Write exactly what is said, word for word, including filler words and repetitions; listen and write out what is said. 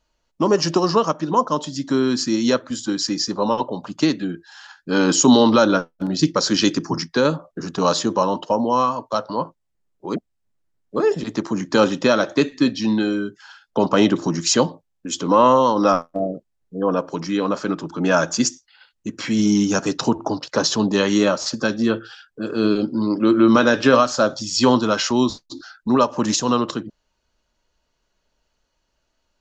Non, mais je te rejoins rapidement quand tu dis que c'est, il y a plus de, c'est, c'est vraiment compliqué de, euh, ce monde-là de la musique parce que j'ai été producteur, je te rassure, pendant trois mois, quatre mois. Oui, oui, j'ai été producteur. J'étais à la tête d'une compagnie de production. Justement, on a, on a produit, on a fait notre premier artiste. Et puis, il y avait trop de complications derrière. C'est-à-dire, euh, euh, le, le manager a sa vision de la chose. Nous, la production, on a notre